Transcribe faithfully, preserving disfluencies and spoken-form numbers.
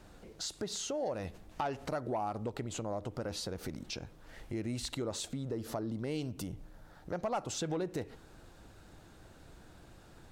spessore al traguardo che mi sono dato per essere felice. Il rischio, la sfida, i fallimenti. Abbiamo parlato, se volete,